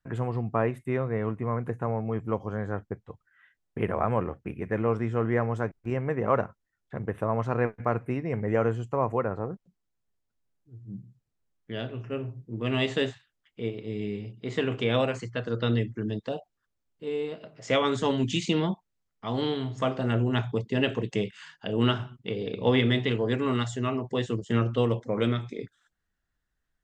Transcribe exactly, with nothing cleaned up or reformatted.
que somos un país, tío, que últimamente estamos muy flojos en ese aspecto. Pero vamos, los piquetes los disolvíamos aquí en media hora. O sea, empezábamos a repartir y en media hora eso estaba fuera, ¿sabes? Ujú. Claro, claro. Bueno, eso es, eh, eh, eso es lo que ahora se está tratando de implementar. Eh, se ha avanzado muchísimo, aún faltan algunas cuestiones porque algunas, eh, obviamente el gobierno nacional no puede solucionar todos los problemas